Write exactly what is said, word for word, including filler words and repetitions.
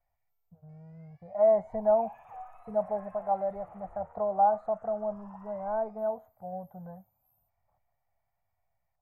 Hum, é, senão, senão, por exemplo, a galera ia começar a trollar só pra um amigo ganhar e ganhar os pontos, né?